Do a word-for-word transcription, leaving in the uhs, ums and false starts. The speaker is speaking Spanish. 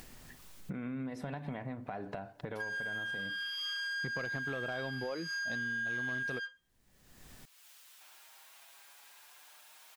Mm, me suena que me hacen falta, pero, pero no sé. Y por ejemplo, Dragon Ball, en algún momento lo...